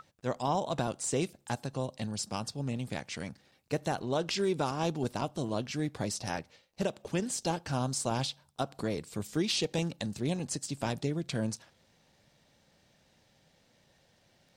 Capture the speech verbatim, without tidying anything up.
They're all about safe, ethical, and responsible manufacturing. Get that luxury vibe without the luxury price tag. Hit up quince.com slash upgrade for free shipping and three sixty-five day returns.